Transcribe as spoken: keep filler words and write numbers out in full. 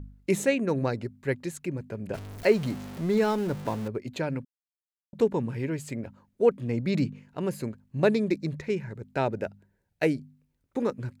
ꯏꯁꯩ-ꯅꯣꯡꯃꯥꯏꯒꯤ ꯄ꯭ꯔꯦꯛꯇꯤꯁꯀꯤ ꯃꯇꯝꯗ ꯑꯩꯒꯤ ꯃꯤꯌꯥꯝꯅ ꯄꯥꯝꯅꯕ ꯏꯆꯥꯅꯨꯄꯥ ꯑꯇꯣꯞꯄ ꯃꯍꯩꯔꯣꯏꯁꯤꯡꯅ ꯑꯣꯠ-ꯅꯩꯕꯤꯔꯤ ꯑꯃꯁꯨꯡ ꯃꯅꯤꯡꯗ ꯏꯟꯊꯩ ꯍꯥꯏꯕ ꯇꯥꯕꯗ ꯑꯩ ꯄꯨꯡꯉꯛ-ꯉꯛꯈꯤ꯫